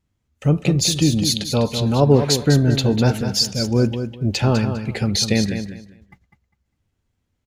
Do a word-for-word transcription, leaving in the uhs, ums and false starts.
Frumkin's students developed novel experimental methods that would, in time, become standard.